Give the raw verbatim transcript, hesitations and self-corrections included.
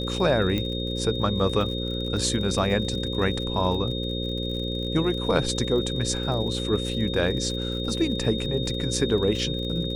"Clary," said my mother, as soon as I entered the great parlour, "your request to go to Miss Howe's for a few days has been taken into consideration and